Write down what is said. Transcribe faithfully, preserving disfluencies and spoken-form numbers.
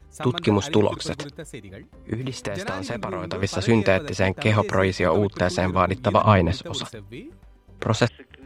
Tutkimustulokset. Yhdisteestä on separoitavissa synteettiseen kehoproisio-uutteeseen vaadittava ainesosa. Prosessi